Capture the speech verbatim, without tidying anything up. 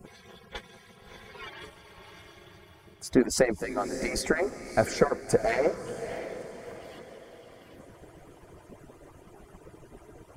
Let's do the same thing on the D string, F sharp to A.